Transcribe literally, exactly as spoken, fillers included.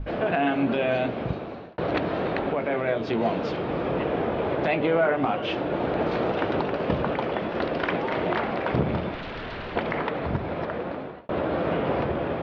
and uh, whatever else you want. Thank you very much.